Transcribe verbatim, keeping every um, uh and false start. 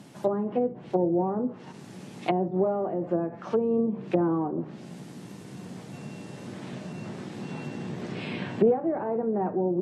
blanket for warmth, as well as a clean gown. The other item that will